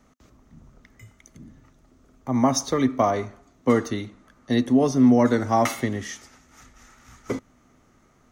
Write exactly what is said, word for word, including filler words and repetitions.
A masterly pie, Bertie, and it wasn't more than half finished.